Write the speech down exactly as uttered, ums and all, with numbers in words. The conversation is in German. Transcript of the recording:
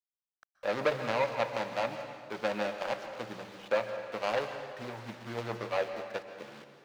Darüber hinaus hat mein Land für seine Ratspräsidentschaft drei Priorisierungsbereiche festgelegt.